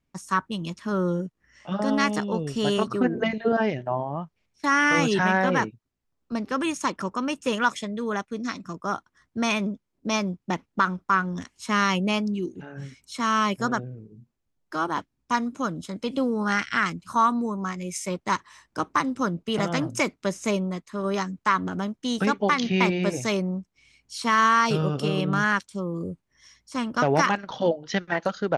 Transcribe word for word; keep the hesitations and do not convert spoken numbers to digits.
ซับอย่างเงี้ยเธอเก็น่าจะโอออเคอยู่มันก็ขึ้นเรื่อยๆอะเนาะใช่เออใช่มันก็แบบมันก็บริษัทเขาก็ไม่เจ๊งหรอกฉันดูแล้วพื้นฐานเขาก็แม่นแม่นแบบปังปังอ่ะใช่แน่นอยู่ใช่ใช่เอก็แบบอก็แบบปันผลฉันไปดูมาอ่านข้อมูลมาในเซ็ตอ่ะก็ปันผลปีละตั้งเจ็ดเปอร์เซ็นต์นะเธออย่างต่ำอ่ะบางปีก็ปันเอ้ยโอเคแปดเปอร์เซ็นต์ใช่เออโอเคเออ มากเธอฉันก็แต่ว่ากะ มั่นคงใช่ไหมก็คือแบ